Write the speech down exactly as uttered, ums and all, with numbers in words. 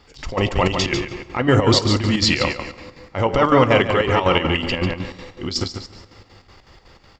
twenty twenty-two. I'm your host, Lou DeVizio. I hope everyone had a great holiday weekend. It was the